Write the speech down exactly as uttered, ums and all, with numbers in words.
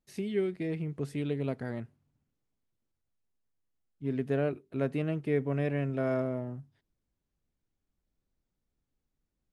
Sí, yo creo que es imposible que la caguen. Y literal, la tienen que poner en la...